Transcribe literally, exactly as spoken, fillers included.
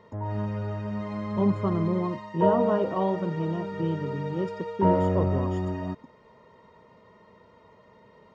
Om fan 'e moarn healwei alven hinne wiene dy measte files oplost.